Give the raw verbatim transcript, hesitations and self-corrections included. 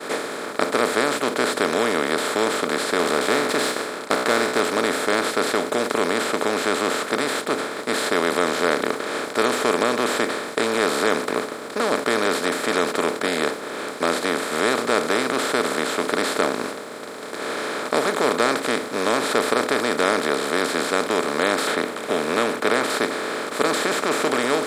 Através do testemunho e esforço de seus agentes, a Caritas manifesta seu compromisso com Jesus Cristo e seu Evangelho, transformando-se em exemplo, não apenas de filantropia, mas de verdadeiro serviço cristão. Ao recordar que nossa fraternidade às vezes adormece ou não cresce, Francisco sublinhou